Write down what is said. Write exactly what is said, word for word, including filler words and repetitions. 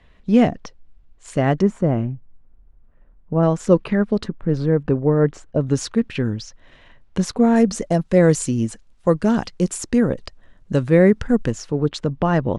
Yet, sad to say, while so careful to preserve the words of the Scriptures, the scribes and Pharisees forgot its spirit, the very purpose for which the Bible